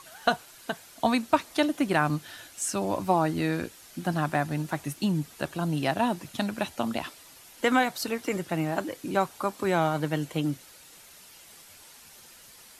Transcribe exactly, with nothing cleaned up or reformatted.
Om vi backar lite grann så var ju den här bebisen faktiskt inte planerad. Kan du berätta om det? Den var absolut inte planerad. Jakob och jag hade väl tänkt